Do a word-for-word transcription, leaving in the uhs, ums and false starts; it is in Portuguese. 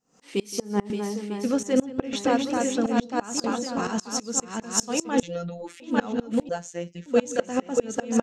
Se você não prestar atenção passo a passo, se você ficar só imaginando o final, não dá certo. E foi isso que eu estava fazendo,